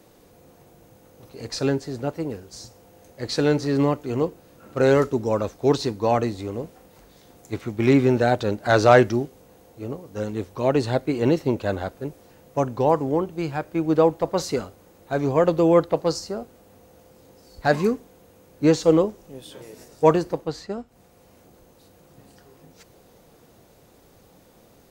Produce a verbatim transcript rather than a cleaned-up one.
Okay. Excellence is nothing else. Excellence is not, you know, prayer to God. Of course, if God is, you know, if you believe in that, and as I do, you know, then if God is happy, anything can happen. But God won't be happy without tapasya. Have you heard of the word tapasya? Have you? Yes or no? Yes, sir. What is tapasya?